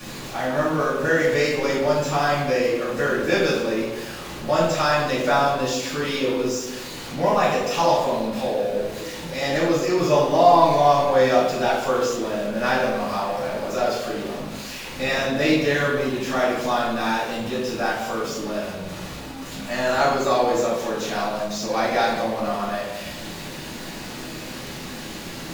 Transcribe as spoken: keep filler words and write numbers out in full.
I remember very vaguely one time they, or very vividly, one time they found this tree. It was more like a telephone pole, and it was it was a long, long way up to that first limb, and I don't know how old I was. I was pretty young, and they dared me to try to climb that and get to that first limb, and I was always up for a challenge, so I got going on it.